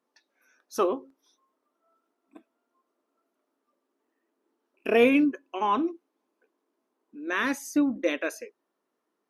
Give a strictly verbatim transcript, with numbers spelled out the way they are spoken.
So trained on massive data set,